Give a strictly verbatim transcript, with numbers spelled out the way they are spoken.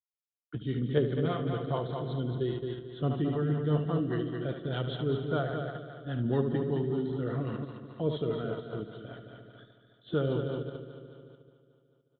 But you can take them out, and the cost is going to be, some people are going to go hungry, that's an absolute fact, and more people lose their homes, also an absolute fact. So